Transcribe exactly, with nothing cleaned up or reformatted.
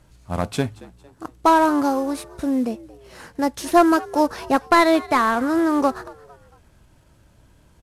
알았지? 아빠랑 가고 싶은데 나 주사 맞고 약 바를 때 안 우는 거